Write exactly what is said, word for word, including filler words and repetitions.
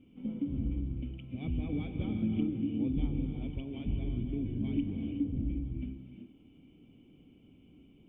Bàbá wa dá mi lóhùn ọlá, bàbá wa dá mi lóhùn ayọ̀.